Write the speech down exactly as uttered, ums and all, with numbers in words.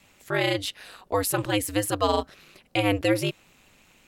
fridge or someplace visible. And there's even